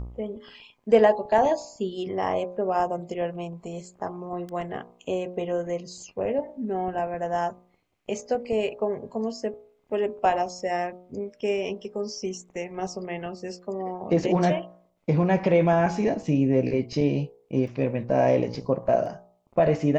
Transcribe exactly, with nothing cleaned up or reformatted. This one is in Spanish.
Estrella. De la cocada sí la he probado anteriormente, está muy buena, eh, pero del suero no, la verdad. ¿Esto que, cómo, cómo se prepara? O sea, ¿en qué, en qué consiste más o menos? ¿Es como Es una, leche? es una crema ácida, sí, de leche eh, fermentada, de leche cortada, parecida